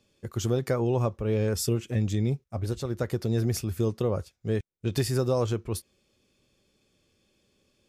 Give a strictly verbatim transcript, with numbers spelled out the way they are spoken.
akože veľká úloha pre search engine, aby začali takéto nezmysly filtrovať. Vieš, že ty si zadal, že proste